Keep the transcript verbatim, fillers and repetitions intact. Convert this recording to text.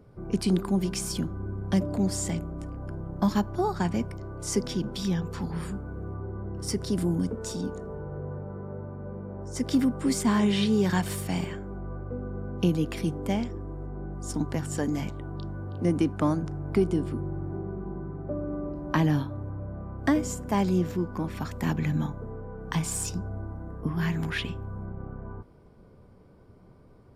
est une conviction, un concept en rapport avec ce qui est bien pour vous, ce qui vous motive, ce qui vous pousse à agir, à faire. Et les critères sont personnels, ne dépendent que de vous. Alors, installez-vous confortablement, assis ou allongé.